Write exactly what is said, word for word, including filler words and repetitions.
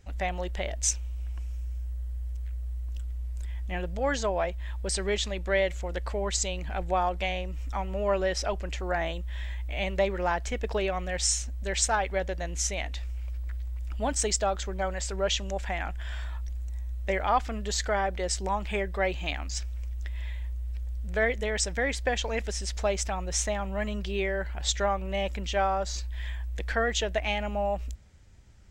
family pets. Now the borzoi was originally bred for the coursing of wild game on more or less open terrain, and they relied typically on their, their sight rather than scent. Once these dogs were known as the Russian Wolfhound. They are often described as long-haired greyhounds. Very, there's a very special emphasis placed on the sound running gear, a strong neck and jaws, the courage of the animal,